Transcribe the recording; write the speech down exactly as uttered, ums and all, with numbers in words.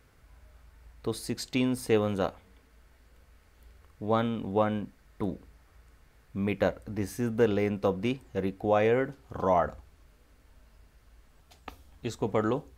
तो sixteen seven जा one one two metre. This is the length of the required rod. इसको पढ़ लो.